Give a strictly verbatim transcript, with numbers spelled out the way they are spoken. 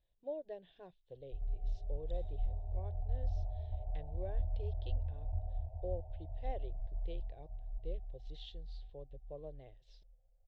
More than half the ladies already had partners and were taking up or preparing to take up their positions for the Polonaise.